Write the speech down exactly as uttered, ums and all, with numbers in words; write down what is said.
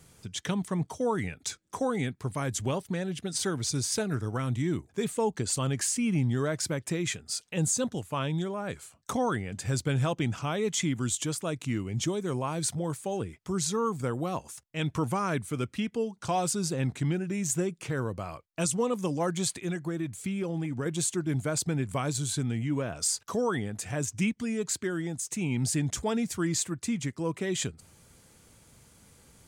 That come from Corient. Corient provides wealth management services centered around you. They focus on exceeding your expectations and simplifying your life. Corient has been helping high achievers just like you enjoy their lives more fully, preserve their wealth, and provide for the people, causes, and communities they care about. As one of the largest integrated fee-only registered investment advisors in the U S, Corient has deeply experienced teams in twenty-three strategic locations.